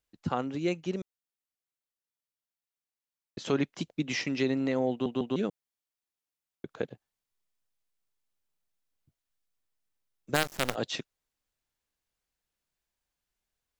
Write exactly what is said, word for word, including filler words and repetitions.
Tanrı'ya girme soliptik bir düşüncenin ne olduğu diyor yukarı. Ben sana açık